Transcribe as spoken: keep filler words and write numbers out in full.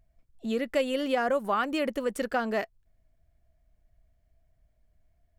இருக்கையில் யாரோ வாந்தி எடுத்து வச்சிருக்காங்க.